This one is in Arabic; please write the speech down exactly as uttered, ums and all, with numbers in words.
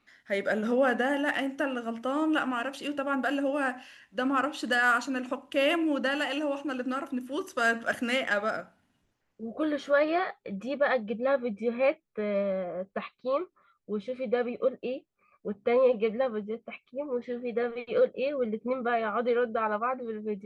هيبقى اللي هو ده لا انت اللي غلطان، لا ما اعرفش ايه. وطبعا بقى اللي هو ده ما اعرفش ده عشان الحكام، وده لا اللي هو احنا اللي بنعرف نفوز، فتبقى خناقة بقى. وكل شوية دي بقى تجيب لها فيديوهات آه، تحكيم، وشوفي ده بيقول ايه، والتانية تجيب لها فيديوهات تحكيم وشوفي ده بيقول ايه، والاتنين بقى يقعدوا يردوا على بعض بالفيديو.